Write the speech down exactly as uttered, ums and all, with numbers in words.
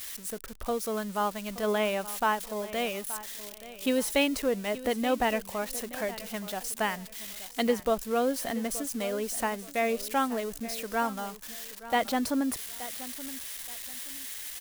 the proposal involving a delay of five whole days, he was fain to admit that no better course occurred to him just then, and as both Rose and Missus Maylie sided very strongly with Mister Brownlow, that gentleman's